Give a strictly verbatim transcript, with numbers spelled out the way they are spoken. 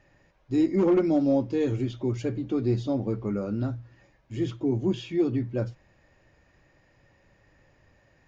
Des hurlements montèrent jusqu'aux chapiteaux des sombres colonnes, jusqu'aux voussures du plafond.